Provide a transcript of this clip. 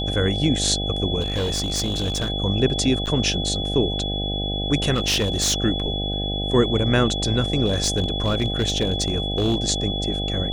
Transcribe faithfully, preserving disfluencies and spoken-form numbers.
The very use of the word heresy seems an attack on liberty of conscience and thought. We cannot share this scruple, for it would amount to nothing less than depriving Christianity of all distinctive character.